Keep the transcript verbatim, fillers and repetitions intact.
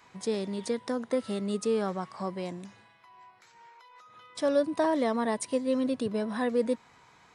যে নিজের ত্বক দেখে নিজেই অবাক হবেন। চলুন তাহলে আমার আজকের রেমেডিটি ব্যবহার বিধি